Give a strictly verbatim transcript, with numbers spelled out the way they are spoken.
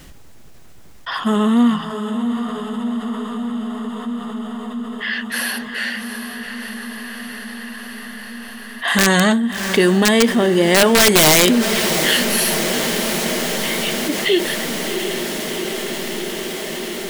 Hả? Triệu Mây thôi ghẻ quá vậy.